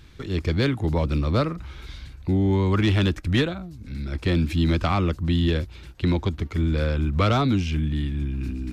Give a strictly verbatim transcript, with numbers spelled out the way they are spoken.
كذلك وبعد النظر والرهانات كبيرة. كان فيما يتعلق ب كما قلت لك البرامج اللي